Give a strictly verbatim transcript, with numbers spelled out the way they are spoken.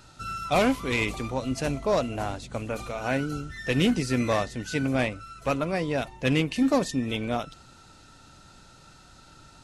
Arif jumpa insan ko na sikamdat ka ay tani Disember sumsin ngai palangai ya taning kingkau sininga